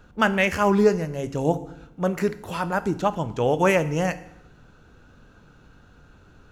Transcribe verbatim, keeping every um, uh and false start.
มันไม่เข้าเรื่องยังไงโจ๊กมันคือความรับผิดชอบของโจ๊กเว้ยอันเนี้ย